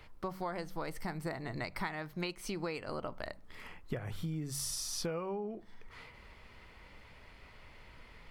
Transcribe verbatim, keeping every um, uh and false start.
before his voice comes in, and it kind of makes you wait a little bit. Yeah, he's so...